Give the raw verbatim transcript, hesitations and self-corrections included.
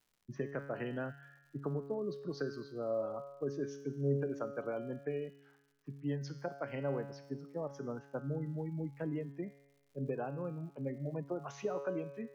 de Cartagena, y como todos los procesos, uh, pues es, es muy interesante. Realmente, si pienso en Cartagena, bueno, si pienso que Barcelona está muy, muy, muy caliente en verano, en un, en un momento demasiado caliente,